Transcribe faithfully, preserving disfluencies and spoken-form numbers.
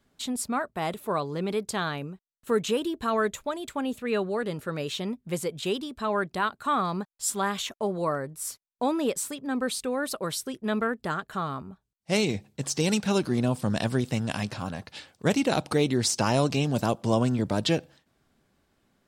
smart bed for a limited time. For J D Power twenty twenty-three award information, visit j d power dot com slash awards. Only at Sleep Number stores or sleep number dot com. Hey, it's Danny Pellegrino from Everything Iconic. Ready to upgrade your style game without blowing your budget?